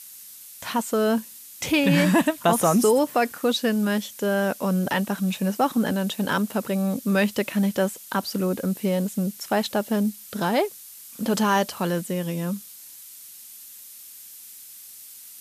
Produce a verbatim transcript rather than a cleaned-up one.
Tasse Tee aufs sonst? Sofa kuscheln möchte und einfach ein schönes Wochenende, einen schönen Abend verbringen möchte, kann ich das absolut empfehlen. Es sind zwei Staffeln, drei. Total tolle Serie.